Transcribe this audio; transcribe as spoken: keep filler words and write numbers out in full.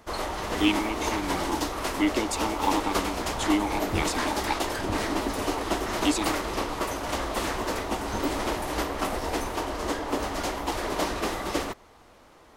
의문을 피우는 물결처럼 걸어다니는 조용한 녀석 같다. 이제는